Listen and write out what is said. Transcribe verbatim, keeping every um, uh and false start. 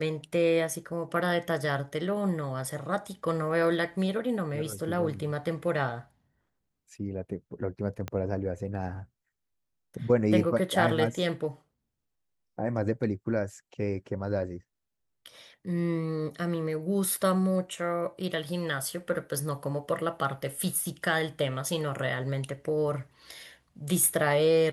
Realmente, así como para detallártelo, no, hace ratico no veo Black Mirror y no me he Hace visto la ratico, ¿no? última temporada. Sí, la, te- la última temporada salió hace nada. Bueno, y Tengo que cua- echarle además, tiempo. además de películas, ¿qué, qué más haces? Mm, a mí me gusta mucho ir al gimnasio, pero pues no como por la parte física del tema, sino realmente por distraer.